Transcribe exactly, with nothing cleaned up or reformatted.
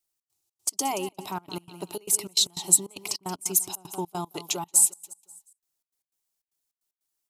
Today, apparently, the police commissioner has nicked Nancy's purple velvet dress.